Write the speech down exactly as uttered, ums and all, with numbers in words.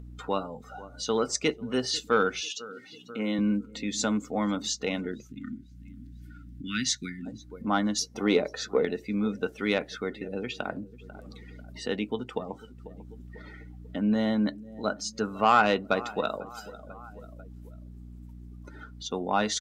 twelve. So let's get this first into some form of standard form. Y squared minus three x squared. If you move the three x squared to the other side, you said equal to twelve. And then let's divide by twelve. So y